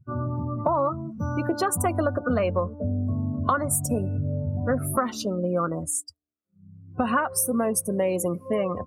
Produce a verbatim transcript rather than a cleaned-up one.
Or you could just take a look at the label. Honest tea. Refreshingly honest. Perhaps the most amazing thing